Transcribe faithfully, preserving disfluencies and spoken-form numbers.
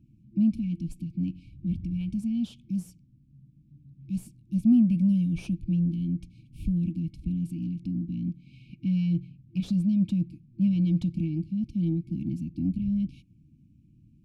mint változtatni, mert a változás az, az, az mindig nagyon sok mindent forgat fel az életünkben. És ez nem csak, nyilván nem csak ránk hat, hanem a környezetünkre hat.